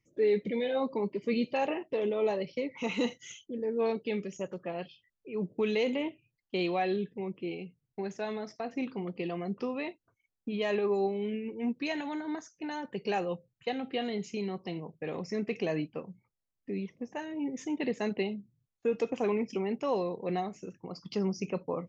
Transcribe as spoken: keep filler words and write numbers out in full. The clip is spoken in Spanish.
Este, primero como que fue guitarra, pero luego la dejé. Y luego que empecé a tocar ukulele, que igual como que como estaba más fácil, como que lo mantuve. Y ya luego un, un piano, bueno, más que nada teclado. Piano, piano en sí no tengo, pero sí un tecladito. Y pues está, está interesante. ¿Tú tocas algún instrumento o, o nada más es como escuchas música por,